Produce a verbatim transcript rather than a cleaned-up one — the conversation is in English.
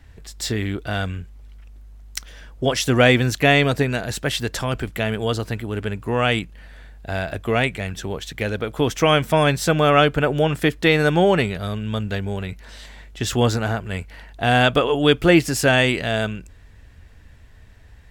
to um, watch the Ravens game. I think that, especially the type of game it was, I think it would have been a great uh, a great game to watch together. But of course, try and find somewhere open at one fifteen in the morning on Monday morning. Just wasn't happening. Uh, but we're pleased to say um,